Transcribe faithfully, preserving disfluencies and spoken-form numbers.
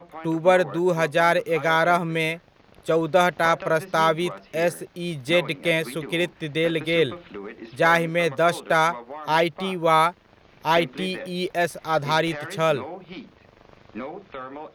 अक्टूबर दू हजार एगारहमे, चौदहटा प्रस्तावित एसइजेडकेँ स्वीकृति देल गेल, जाहिमे दसटा आइटी वा आइटीईएस आधारित छल।